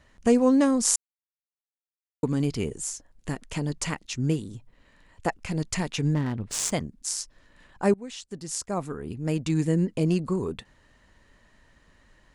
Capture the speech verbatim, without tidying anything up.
They will now see what woman it is that can attach me, that can attach a man of sense. I wish the discovery may do them any good.